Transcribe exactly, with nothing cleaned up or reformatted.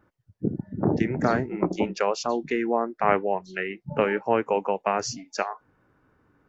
點解唔見左筲箕灣大王里對開嗰個巴士站